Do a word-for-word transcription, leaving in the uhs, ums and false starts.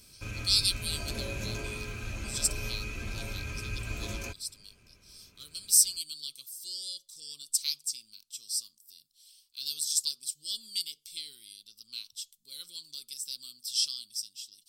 one minute period of the match where everyone like gets their moment to shine essentially,